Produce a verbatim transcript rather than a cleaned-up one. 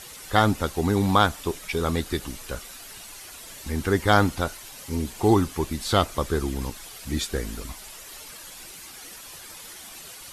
canta come un matto, ce la mette tutta. Mentre canta, un colpo di zappa per uno li stendono.